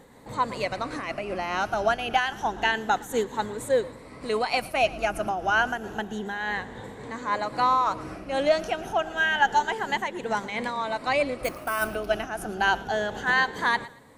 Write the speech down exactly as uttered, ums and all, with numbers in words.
ความละเอียดมันต้องหายไปอยู่แล้วแต่ว่าในด้านของการแบบสื่อความรู้สึกหรือว่าเอฟเฟกต์อยากจะบอกว่ามันมันดีมากนะคะแล้วก็เนื้อเรื่องเข้มข้นมากแล้วก็ไม่ทำให้ใครผิดหวังแน่นอนแล้วก็อย่าลืมติดตามดูกันนะคะสำหรับเออภาคพาร์ท